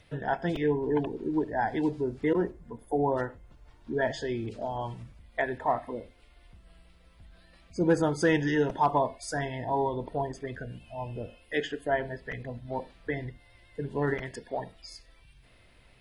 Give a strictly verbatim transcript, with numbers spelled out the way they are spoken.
I think it, it, it would uh, it would reveal it before you actually um, add a card flip. So basically, I'm saying it'll pop up saying, "Oh, the points being con um, the extra fragments being convert been converted into points."